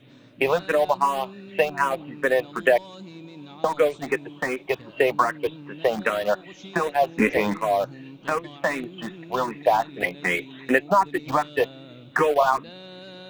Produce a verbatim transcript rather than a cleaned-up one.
He lives in Omaha, same house he's been in for decades. Still goes and gets the same, gets the same breakfast at the same diner. Still has the same car. Those things just really fascinate me. And it's not that you have to go out